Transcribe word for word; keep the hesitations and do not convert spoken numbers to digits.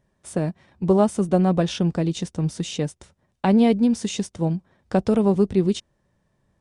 С была создана большим количеством существ, а не одним существом, которого вы привычны.